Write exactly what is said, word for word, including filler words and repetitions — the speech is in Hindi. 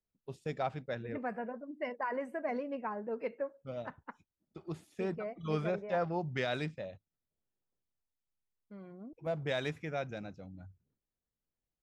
उससे काफी पहले। मुझे पता था तुम सैतालीस से पहले ही निकाल दोगे तुम। हाँ, तो उससे ठीक जो है, निकल क्लोजेस्ट है गया। वो बयालीस है। हम्म। तो मैं बयालीस के साथ जाना चाहूंगा।